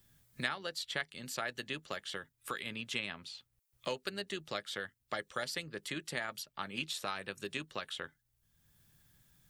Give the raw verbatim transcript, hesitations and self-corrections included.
Now let's check inside the duplexer for any jams. Open the duplexer by pressing the two tabs on each side of the duplexer.